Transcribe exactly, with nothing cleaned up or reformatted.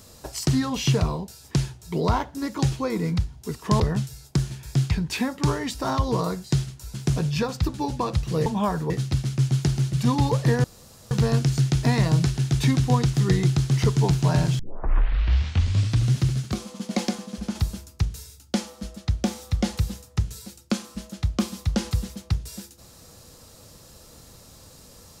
steel shell, black nickel plating with chrome, contemporary style lugs, adjustable butt plate from hardware, dual air vents, and two point three triple flash.